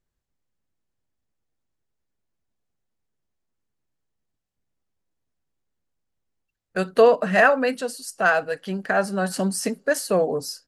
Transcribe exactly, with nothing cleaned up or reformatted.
Eu estou realmente assustada. Aqui em casa nós somos cinco pessoas.